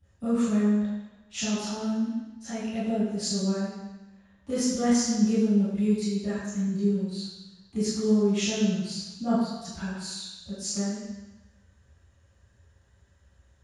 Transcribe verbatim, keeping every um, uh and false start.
O friend, shall time take ever this away? This blessing given of beauty that endures, this glory shown us, not to pass but stay?